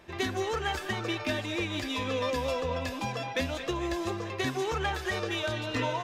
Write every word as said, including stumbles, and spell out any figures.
Te burlas de mi cariño, pero tú te burlas de mi amor.